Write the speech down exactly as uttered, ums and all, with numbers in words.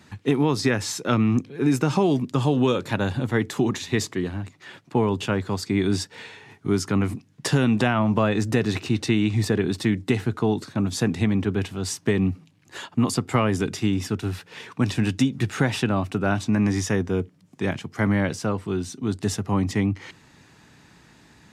It was, yes. Um, the whole the whole work had a, a very tortured history. Poor old Tchaikovsky. It was it was kind of turned down by his dedicatee, who said it was too difficult. Kind of sent him into a bit of a spin. I'm not surprised that he sort of went into deep depression after that. And then, as you say, the the actual premiere itself was was disappointing.